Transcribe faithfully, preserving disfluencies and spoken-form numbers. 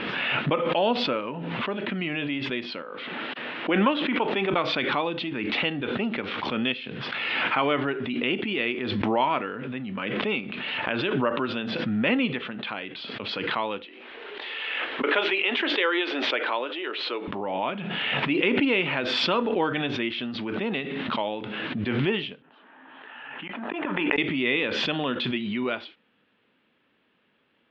but also for the communities they serve. When most people think about psychology, they tend to think of clinicians. However, the A P A is broader than you might think, as it represents many different types of psychology. Because the interest areas in psychology are so broad, the A P A has sub-organizations within it called divisions. You can think of the A P A as similar to the U S